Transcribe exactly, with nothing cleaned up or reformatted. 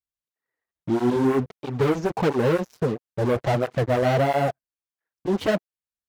E, e desde o começo eu notava que a galera não tinha